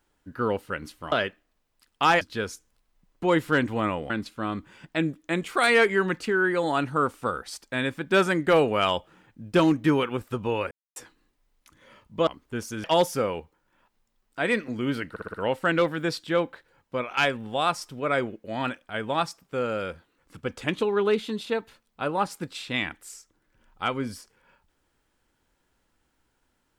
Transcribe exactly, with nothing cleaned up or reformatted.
girlfriends from. But I just boyfriend one oh one friends from and and try out your material on her first. And if it doesn't go well, don't do it with the boys. But this is also, I didn't lose a girlfriend over this joke, but I lost what I want. I lost the the potential relationship. I lost the chance. I was